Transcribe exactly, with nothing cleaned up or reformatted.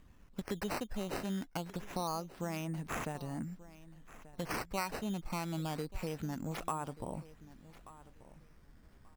With the dissipation of the fog, rain had set in. Its splashing upon the muddy pavement was audible.